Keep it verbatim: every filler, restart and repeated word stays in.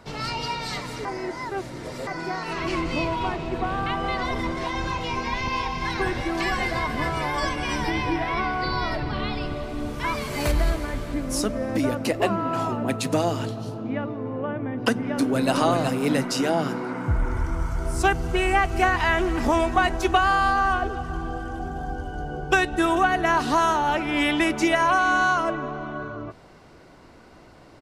صبي كأنهم أجبال قد ولهاي الأجيال. صبي كأنهم أجبال قد ولهاي الأجيال.